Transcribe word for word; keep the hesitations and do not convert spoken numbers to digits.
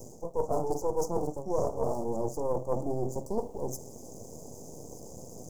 Foto kami, so there's no need to hear. Uh, so probably it's a clip.